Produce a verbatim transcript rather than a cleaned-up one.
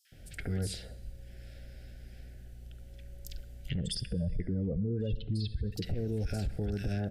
afterwards. I'm just gonna figure out what move I can use to break the table, fast forward that.